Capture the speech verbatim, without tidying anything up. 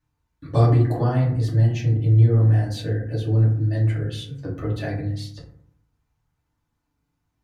Bobby Quine is mentioned in Neuromancer as one of the mentors of the protagonist.